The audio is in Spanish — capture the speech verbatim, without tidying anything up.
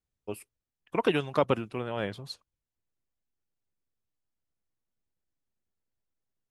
Pues, creo que yo nunca perdí un torneo de esos.